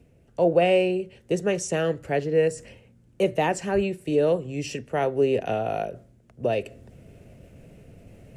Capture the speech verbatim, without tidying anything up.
away. This might sound prejudiced. If that's how you feel, you should probably, uh, like,